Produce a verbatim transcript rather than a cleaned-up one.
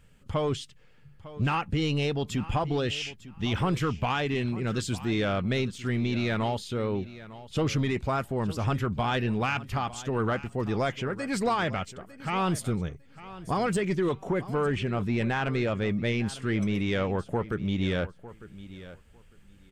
Post not being able to publish the Hunter Biden, you know, this is the uh, mainstream media and also social media platforms, the Hunter Biden laptop story right before the election. Right? They just lie about stuff constantly. Well, I want to take you through a quick version of the anatomy of a mainstream media or corporate media